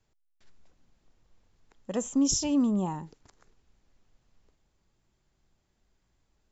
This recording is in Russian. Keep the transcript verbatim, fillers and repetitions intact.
рассмеши меня